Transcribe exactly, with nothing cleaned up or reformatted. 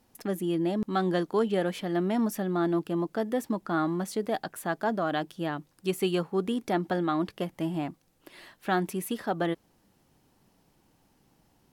وزیر نے منگل کو یروشلم میں مسلمانوں کے مقدس مقام مسجد اقصی کا دورہ کیا، جسے یہودی ٹیمپل ماؤنٹ کہتے ہیں۔ فرانسیسی خبر